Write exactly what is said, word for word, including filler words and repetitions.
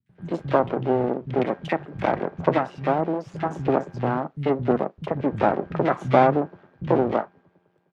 du Stato di, della capitale commerciale San Sebastián e della capitale commerciale Toulouse.